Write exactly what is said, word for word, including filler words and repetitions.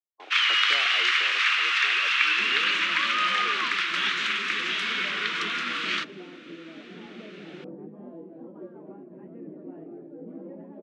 فاكرة أو تعرف حاجة اسمها الأبيولي؟